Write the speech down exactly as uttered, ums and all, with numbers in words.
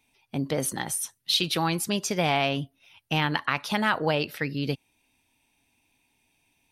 in business. She joins me today, and I cannot wait for you to